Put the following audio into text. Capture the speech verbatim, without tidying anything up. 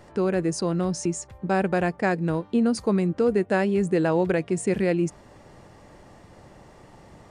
directora de Zoonosis, Bárbara Cagno, y nos comentó detalles de la obra que se realizó.